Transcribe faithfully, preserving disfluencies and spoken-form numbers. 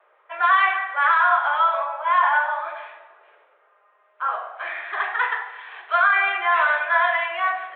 Might well, oh well. Oh. But you know I'm loving you.